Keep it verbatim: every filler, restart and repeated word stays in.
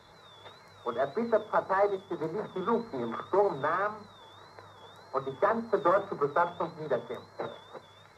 Und erbittert verteidigte die Liste Luke, die im Sturm nahm und die ganze deutsche Besatzung niederkämpfte.